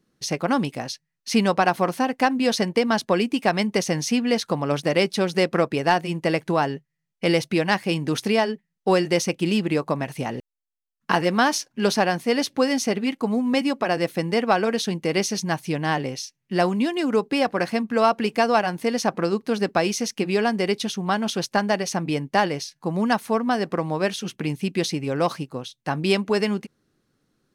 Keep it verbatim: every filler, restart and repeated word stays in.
económicas, sino para forzar cambios en temas políticamente sensibles como los derechos de propiedad intelectual, el espionaje industrial o el desequilibrio comercial. Además, los aranceles pueden servir como un medio para defender valores o intereses nacionales. La Unión Europea, por ejemplo, ha aplicado aranceles a productos de países que violan derechos humanos o estándares ambientales, como una forma de promover sus principios ideológicos. También pueden utilizar